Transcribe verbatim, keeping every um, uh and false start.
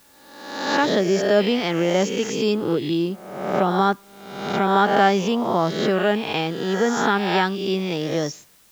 Such a disturbing and realistic scene would be traumatizing for children and even some young teenagers